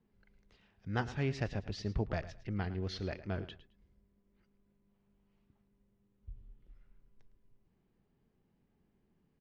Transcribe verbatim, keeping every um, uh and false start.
And that's how you set up a simple bet in manual select mode.